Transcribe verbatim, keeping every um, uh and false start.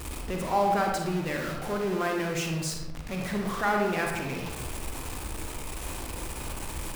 They've all got to be there, according to my notions, and come crowding after me.